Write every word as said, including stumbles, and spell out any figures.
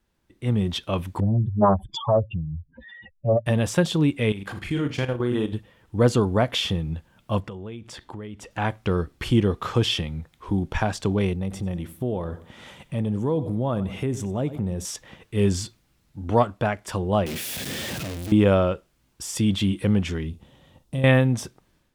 Image of Grand Moff Tarkin, a and essentially a computer-generated resurrection of the late great actor Peter Cushing, who passed away in nineteen ninety-four. And in Rogue One, his likeness is brought back to life via C G imagery. And